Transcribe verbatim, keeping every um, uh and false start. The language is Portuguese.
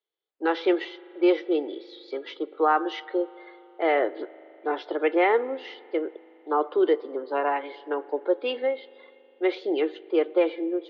Nós sempre, desde o início, sempre estipulámos que uh, nós trabalhamos, tem, na altura tínhamos horários não compatíveis, mas tínhamos de ter dez minutos